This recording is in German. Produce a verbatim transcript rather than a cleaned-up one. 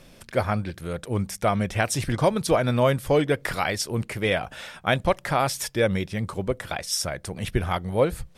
gehandelt wird. Und damit herzlich willkommen zu einer neuen Folge Kreis und Quer, ein Podcast der Mediengruppe Kreiszeitung. Ich bin Hagen Wolf.